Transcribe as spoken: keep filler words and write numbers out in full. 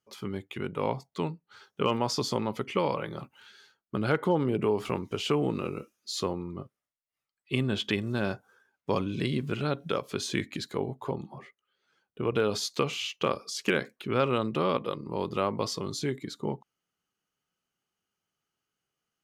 för mycket vid datorn. Det var en massa sådana förklaringar. Men det här kom ju då från personer som innerst inne var livrädda för psykiska åkommor. Det var deras största skräck, värre än döden, var att drabbas av en psykisk åkomma.